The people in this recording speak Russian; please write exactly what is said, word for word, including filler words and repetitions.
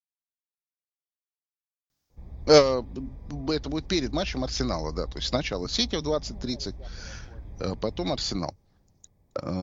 Э, б это будет перед матчем Арсенала, да. То есть сначала Сити в двадцать тридцать, э, потом Арсенал. Э,